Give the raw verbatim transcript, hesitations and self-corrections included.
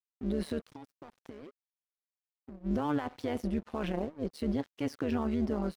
de se transporter dans la pièce du projet et de se dire qu'est-ce que j'ai envie de recevoir.